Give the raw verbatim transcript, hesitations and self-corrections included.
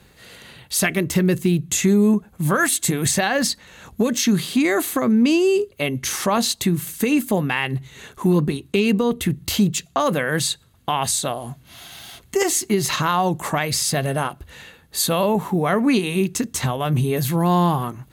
Second Timothy two, verse two says, "What you hear from me, entrust to faithful men who will be able to teach others also." This is how Christ set it up. So who are we to tell him he is wrong?